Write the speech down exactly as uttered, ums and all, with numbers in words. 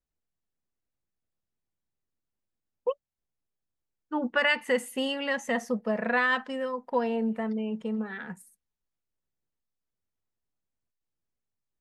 Súper accesible, o sea, súper rápido. Cuéntame, ¿qué más?